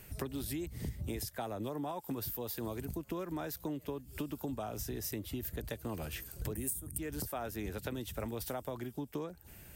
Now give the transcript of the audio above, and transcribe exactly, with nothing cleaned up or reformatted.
produzir em escala normal, como se fosse um agricultor, mas com todo, tudo com base científica e tecnológica. Por isso que eles fazem exatamente para mostrar para o agricultor